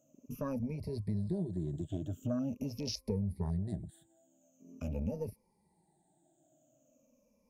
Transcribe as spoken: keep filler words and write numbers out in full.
Five meters below the indicator fly is the stonefly nymph, and another